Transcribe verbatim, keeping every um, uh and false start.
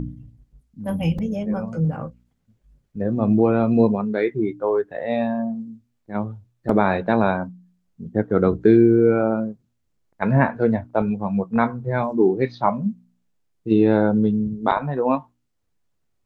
Thân thiện với giải ngân từng độ. Nếu mà mua mua món đấy thì tôi sẽ theo theo bài chắc là theo kiểu đầu tư ờ, ngắn hạn thôi nhỉ, tầm khoảng một năm theo đủ hết sóng thì ờ, mình bán này đúng không?